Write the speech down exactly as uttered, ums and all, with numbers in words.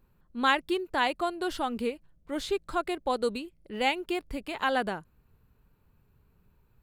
মার্কিন তায়কোয়ান্দো সংঘে প্রশিক্ষকের পদবি 'র‍্যাংকের' থেকে আলাদা।